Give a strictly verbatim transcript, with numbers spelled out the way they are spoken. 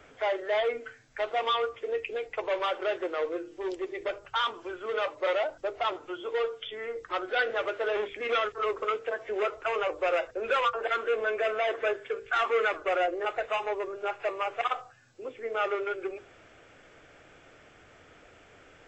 ሳይላይ ከተማው ጭንቅንቅ በማድረግ ነው ህዝቡ እንግዲህ በጣም ብዙ ነበር በጣም ብዙዎች አብዛኛው በተለይ ሙስሊም ወገኖቻችን ወጣው ነበር እንደው አንዳንድ መንገድ ላይ በጭብጫቦ ነበር እኛ ተቃውሞ በመናሰማሳ ሙስሊም ያሉን